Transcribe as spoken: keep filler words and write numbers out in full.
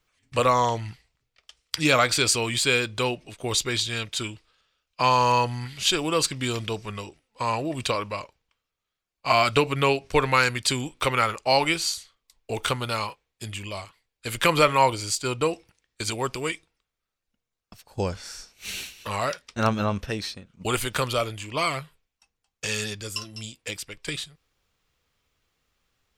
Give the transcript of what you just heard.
But um, yeah, like I said, so you said dope, of course, Space Jam two. Um, shit, what else could be on Dope or Nope? Uh, what we talked about? Uh, Dope or Nope, Port of Miami two, coming out in August or coming out in July? If it comes out in August, is it still dope? Is it worth the wait? Of course. All right. And I'm and I'm patient. What if it comes out in July and it doesn't meet expectations?